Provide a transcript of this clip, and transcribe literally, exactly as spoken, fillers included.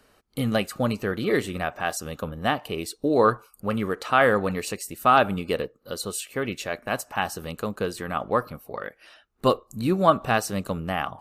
in like twenty, thirty years, you can have passive income in that case. Or when you retire, when you're sixty-five and you get a, a Social Security check, that's passive income because you're not working for it. But you want passive income now.